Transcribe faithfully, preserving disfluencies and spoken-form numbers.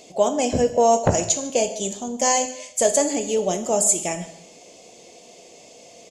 如果未去過葵涌嘅健康街，就真係要搵個時間